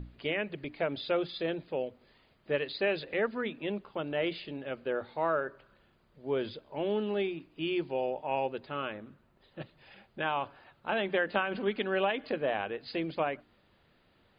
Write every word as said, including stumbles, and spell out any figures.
began to become so sinful that it says every inclination of their heart was only evil all the time. Now, I think there are times we can relate to that. It seems like